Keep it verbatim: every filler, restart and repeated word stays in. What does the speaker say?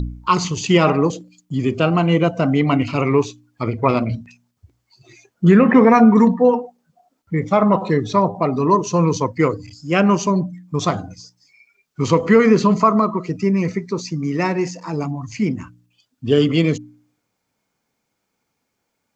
asociarlos y de tal manera también manejarlos adecuadamente. Y el otro gran grupo de fármacos que usamos para el dolor son los opioides, ya no son los A I N E S. Los opioides son fármacos que tienen efectos similares a la morfina, de ahí viene